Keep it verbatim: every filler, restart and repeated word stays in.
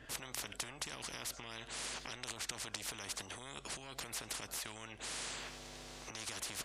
verdünnt ja auch erstmal andere Stoffe, die vielleicht in ho- hoher Konzentration negativ